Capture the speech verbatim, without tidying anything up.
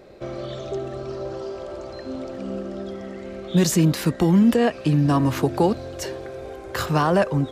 Wir sind verbunden im Namen von Gott, Quelle und